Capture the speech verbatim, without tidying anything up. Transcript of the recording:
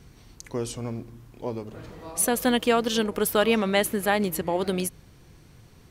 koje su nam odobrene. Sastanak je održan u prostorijama mesne zajednice povodom